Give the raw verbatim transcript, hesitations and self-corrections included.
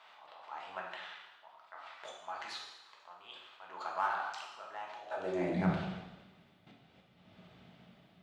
ต่อไปมันเหมาะกับผมมากที่สุดตอนนี้มาดูกันว่าแบบแรกผมทำยังไงนะครับ